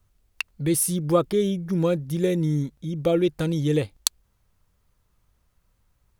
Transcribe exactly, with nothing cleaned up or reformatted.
Besi buake iduma dilɛ ni ibaluet tani yɛlɛ.